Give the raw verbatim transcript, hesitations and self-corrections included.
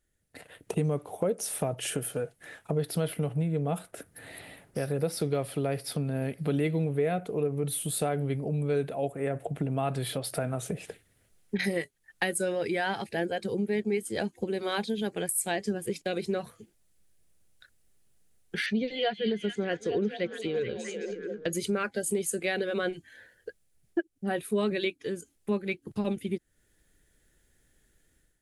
Thema Kreuzfahrtschiffe habe ich zum Beispiel noch nie gemacht. Wäre das sogar vielleicht so eine Überlegung wert oder würdest du sagen, wegen Umwelt auch eher problematisch aus deiner Sicht? Also ja, auf der einen Seite umweltmäßig auch problematisch, aber das Zweite, was ich glaube ich noch schwieriger finde, ist, dass man halt so unflexibel ist. Also ich mag das nicht so gerne, wenn man halt vorgelegt ist, vorgelegt bekommt, wie die